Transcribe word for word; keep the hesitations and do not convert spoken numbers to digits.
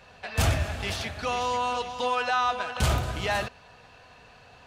تشكو الظلام يا